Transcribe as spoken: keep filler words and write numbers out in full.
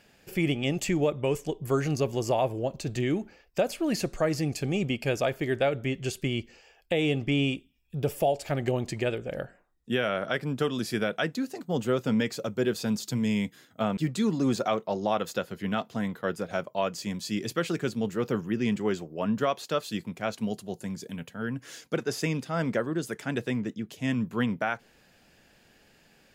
feeding into what both versions of Lazav want to do, that's really surprising to me, because I figured that would be just be A and B default kind of going together there. Yeah, I can totally see that. I do think Muldrotha makes a bit of sense to me. Um, you do lose out a lot of stuff if you're not playing cards that have odd C M C, especially because Muldrotha really enjoys one-drop stuff, so you can cast multiple things in a turn. But at the same time, Garuda is the kind of thing that you can bring back